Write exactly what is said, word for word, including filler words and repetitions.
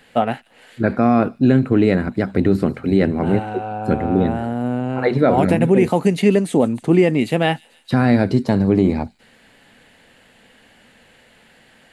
ต่อนะแล้วก็เรื่องทุเรียนนะครับอยากไปดูสวนทุเรียนเพราะอ่ไม่เคยสวนทุาเรียนครับอะไรที่แบบอ๋อจันทบุเราไม่เคยรีเขาขึ้นชื่อเรื่องสวนทุเรียนนี่ใช่ไหมใช่ครับที่จันทบุรีครับ